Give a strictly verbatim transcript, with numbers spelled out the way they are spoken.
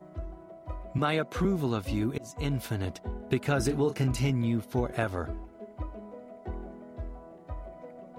My approval of you is infinite because it will continue forever.